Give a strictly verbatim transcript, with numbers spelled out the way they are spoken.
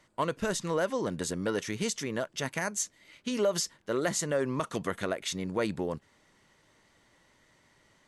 On a personal level, and as a military history nut, Jack adds, he loves the lesser-known Muckleborough collection in Weybourne,